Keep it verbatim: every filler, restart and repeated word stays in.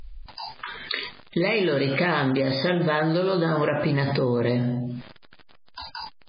Lei lo ricambia salvandolo da un rapinatore.